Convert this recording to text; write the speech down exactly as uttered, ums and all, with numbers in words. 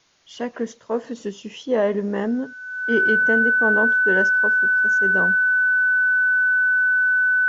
Chaque strophe se suffit à elle-même et est indépendante de la strophe précédente.